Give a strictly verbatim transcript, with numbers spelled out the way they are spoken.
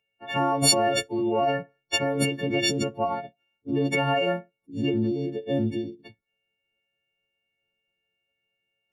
Complex war, permanent conditions apply. Desire, need indeed.